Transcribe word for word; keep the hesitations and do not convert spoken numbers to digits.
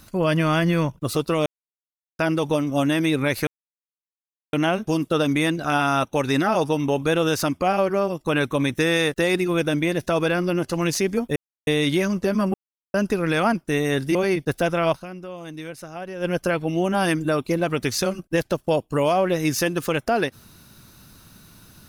o año a año, nosotros estando con ONEMI regional, junto también a coordinado con Bomberos de San Pablo, con el comité técnico que también está operando en nuestro municipio, eh, y es un tema muy importante y relevante. El día de hoy se está trabajando en diversas áreas de nuestra comuna en lo que es la protección de estos probables incendios forestales.